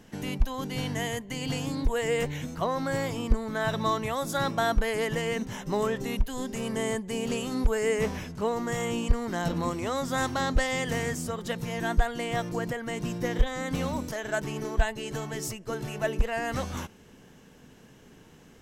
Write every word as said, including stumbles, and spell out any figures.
Moltitudine di lingue come in un'armoniosa Babele, moltitudine di lingue come in un'armoniosa Babele, sorge fiera dalle acque del Mediterraneo, terra di nuraghi dove si coltiva il grano.